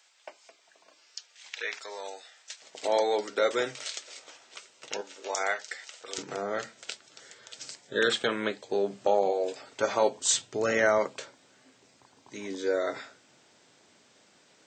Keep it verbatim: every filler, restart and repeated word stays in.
Take a little all over dubbing or black, doesn't matter. You're just going to make a little ball to help splay out these uh,